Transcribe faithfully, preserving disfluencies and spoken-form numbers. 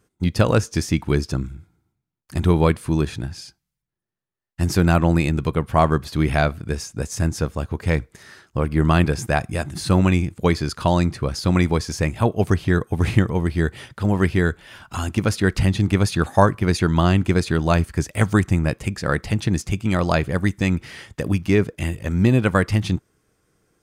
You tell us to seek wisdom and to avoid foolishness. And so not only in the book of Proverbs do we have this that sense of like, okay, Lord, you remind us that, yeah, there's so many voices calling to us, so many voices saying, oh, over here, over here, over here, come over here, uh, give us your attention, give us your heart, give us your mind, give us your life, because everything that takes our attention is taking our life. Everything that we give a, a minute of our attention